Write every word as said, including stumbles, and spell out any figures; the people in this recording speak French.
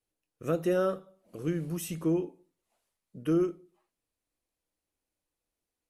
vingt et un rue Boucicaut, deux,